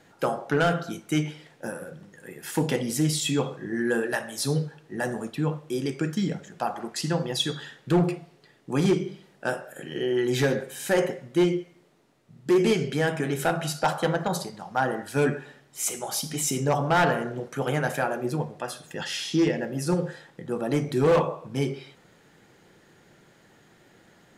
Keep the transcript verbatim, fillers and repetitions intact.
temps plein qui était euh, focalisé sur le, la maison, la nourriture et les petits. Je parle de l'Occident, bien sûr. Donc, vous voyez, euh, les jeunes, faites des bébés, bien que les femmes puissent partir maintenant. C'est normal, elles veulent s'émanciper, c'est normal, elles n'ont plus rien à faire à la maison, elles ne vont pas se faire chier à la maison, elles doivent aller dehors, mais